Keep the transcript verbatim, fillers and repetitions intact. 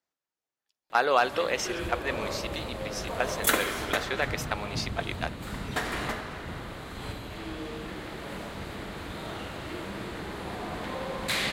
Palo Alto és el cap de municipi i principal centre de població d'aquesta municipalitat.